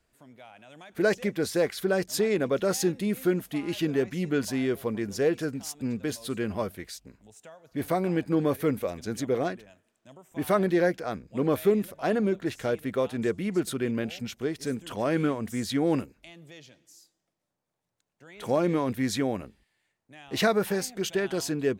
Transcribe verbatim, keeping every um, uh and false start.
Vielleicht gibt es sechs, vielleicht zehn, aber das sind die fünf, die ich in der Bibel sehe, von den seltensten bis zu den häufigsten. Wir fangen mit Nummer fünf an. Sind Sie bereit? Wir fangen direkt an. Nummer fünf, eine Möglichkeit, wie Gott in der Bibel zu den Menschen spricht, sind Träume und Visionen. Träume und Visionen. Ich habe festgestellt, dass in der